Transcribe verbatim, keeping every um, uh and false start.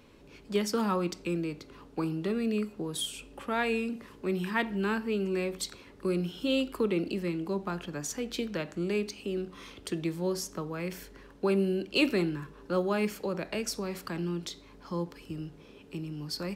Just saw how it ended. When Dominic was crying, when he had nothing left, when he couldn't even go back to the side chick that led him to divorce the wife, when even the wife or the ex-wife cannot help him anymore. So I